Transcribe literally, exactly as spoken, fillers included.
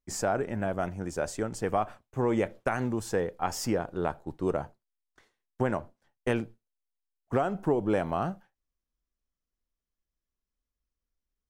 en la evangelización se va proyectándose hacia la cultura. Bueno, el gran problema